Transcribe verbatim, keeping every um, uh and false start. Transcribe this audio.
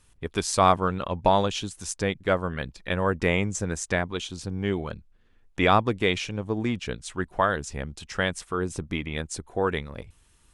If the sovereign abolishes the state government and ordains and establishes a new one, the obligation of allegiance requires him to transfer his obedience accordingly.